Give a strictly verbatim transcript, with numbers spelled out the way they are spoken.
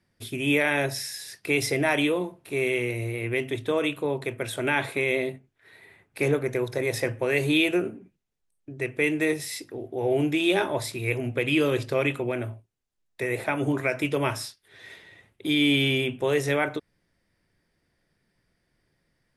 ¿Elegirías qué escenario, qué evento histórico, qué personaje, qué es lo que te gustaría hacer? ¿Podés ir, dependes, o o un día, o si es un periodo histórico, bueno, te dejamos un ratito más. Y podés llevar tu